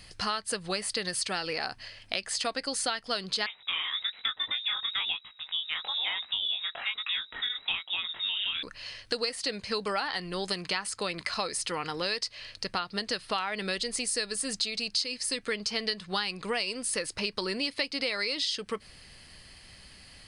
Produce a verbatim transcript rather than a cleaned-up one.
Parts of Western Australia, ex-tropical cyclone Jack The Western Pilbara and Northern Gascoyne coast are on alert. Department of Fire and Emergency Services Duty Chief Superintendent Wayne Green says people in the affected areas should prepare